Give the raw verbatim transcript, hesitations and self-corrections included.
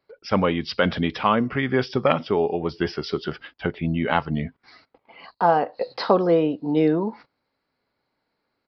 somewhere you'd spent any time previous to that, or, or was this a sort of totally new avenue? Uh, totally new.